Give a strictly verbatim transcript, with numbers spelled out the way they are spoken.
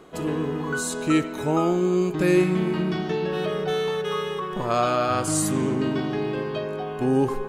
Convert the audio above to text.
Que contem passo por